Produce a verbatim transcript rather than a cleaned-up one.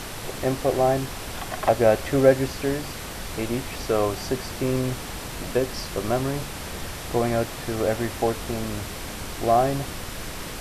input line. I've got two registers, eight each, so sixteen bits of memory going out to every fourteen line.